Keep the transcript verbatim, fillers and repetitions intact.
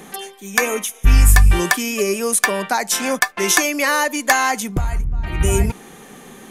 que eu te fiz. Bloqueei os contatinhos, deixei minha vida de baile. Dei